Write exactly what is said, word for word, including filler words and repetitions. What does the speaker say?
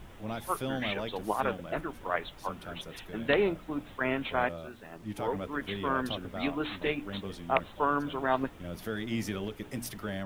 when I film, I like to a lot film of enterprise it. partners, and they include franchises uh, and brokerage firms and real estate uh, firms around the. You know, it's very easy to look at Instagram.